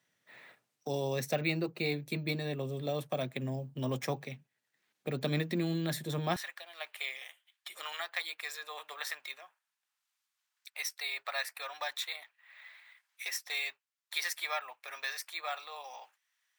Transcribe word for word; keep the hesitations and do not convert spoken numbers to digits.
O estar viendo que quién viene de los dos lados para que no no lo choque. Pero también he tenido una situación más cercana en la que en una calle que es de do doble sentido, este, para esquivar un bache, este, quise esquivarlo, pero en vez de esquivarlo